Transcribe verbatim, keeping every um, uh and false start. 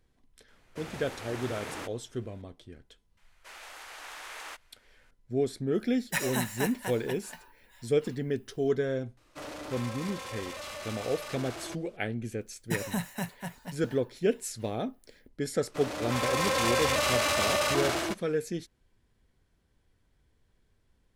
und die Datei wieder als ausführbar markiert. Wo es möglich und sinnvoll ist, sollte die Methode Communicate, Klammer auf, Klammer zu, eingesetzt werden. Diese blockiert zwar, bis das Programm beendet wurde, aber dafür zuverlässig